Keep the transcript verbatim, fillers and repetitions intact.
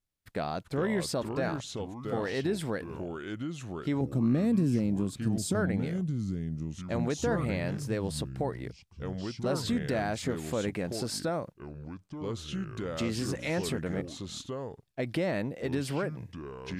God, throw God, yourself throw down, yourself down, for it is written, for it is written, He will command His angels concerning you, angels and with their hands they will support you, and with lest you dash your foot against a stone. Lest you dash Jesus answered him, again, it is written.